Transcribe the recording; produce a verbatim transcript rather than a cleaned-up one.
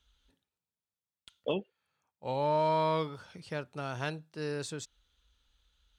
oh. og hérna hendið þessu